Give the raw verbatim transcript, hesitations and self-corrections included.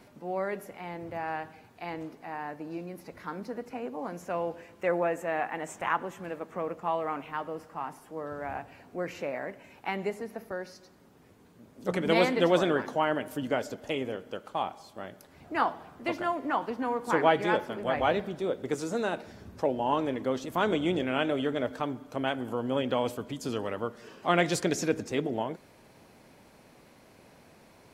boards and uh, and uh, the unions to come to the table, and so there was a, an establishment of a protocol around how those costs were uh, were shared, and this is the first. Okay, but there wasn't there wasn't a requirement for you guys to pay their their costs, right? No, there's okay. no no there's no requirement. So why You're do it then? Why, right. why did we do it? Because isn't that prolong the negotiation? If I'm a union and I know you're going to come come at me for a million dollars for pizzas or whatever, aren't I just going to sit at the table longer?